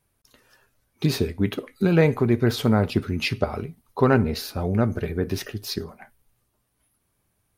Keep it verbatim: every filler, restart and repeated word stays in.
Di seguito l'elenco dei personaggi principali con annessa una breve descrizione.